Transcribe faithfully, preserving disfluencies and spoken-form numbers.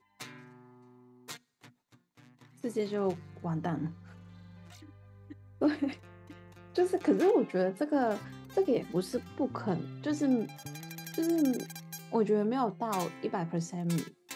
世界就完蛋了。对，就是可是我觉得这个这个也不是不可能，就是就是我觉得没有到一百 percent